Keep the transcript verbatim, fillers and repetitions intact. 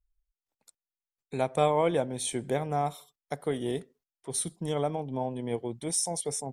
La parole est à Monsieur Bernard Accoyer, pour soutenir l'amendement numéro deux cent soixante.